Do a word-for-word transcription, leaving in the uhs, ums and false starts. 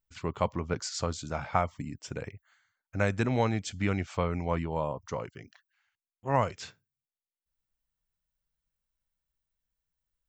through a couple of exercises I have for you today. And I didn't want you to be on your phone while you are driving. All right.